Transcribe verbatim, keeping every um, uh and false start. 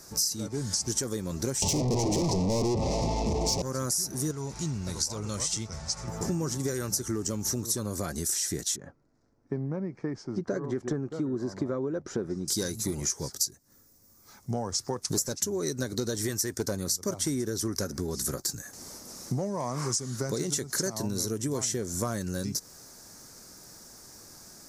życiowej mądrości, poczucia humoru oraz wielu innych zdolności umożliwiających ludziom funkcjonowanie w świecie. I tak dziewczynki uzyskiwały lepsze wyniki I Q niż chłopcy. Wystarczyło jednak dodać więcej pytań o sporcie i rezultat był odwrotny. Pojęcie kretyn zrodziło się w Vineland